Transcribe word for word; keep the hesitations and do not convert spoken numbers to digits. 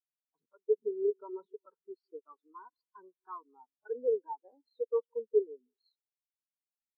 Es pot definir com la superfície dels mars en calma perllongada sota els continents.